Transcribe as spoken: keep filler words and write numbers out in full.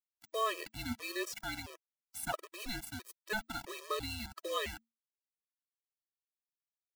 Quiet in Venus Radio. Some Venus is definitely money and quiet.